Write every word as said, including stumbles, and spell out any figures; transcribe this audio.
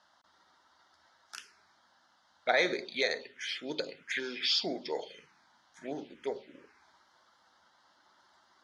白尾雁属等之数种哺乳动物。